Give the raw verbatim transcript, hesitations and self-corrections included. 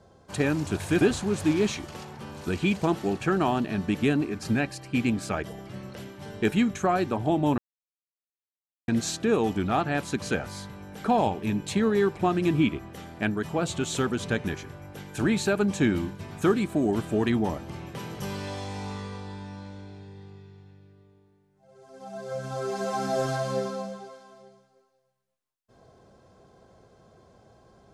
ten to fifty. This was the issue. The heat pump will turn on and begin its next heating cycle. If you tried the homeowner and still do not have success, call Interior Plumbing and Heating and request a service technician. three seven two, three four four one.